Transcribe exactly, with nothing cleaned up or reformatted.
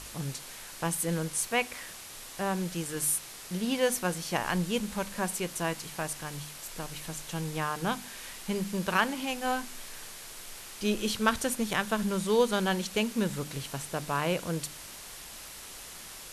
Und was Sinn und Zweck ähm, dieses Liedes, was ich ja an jedem Podcast jetzt seit, ich weiß gar nicht, glaube ich fast schon ein Jahr, ne, hinten dran hänge, die, ich mache das nicht einfach nur so, sondern ich denke mir wirklich was dabei und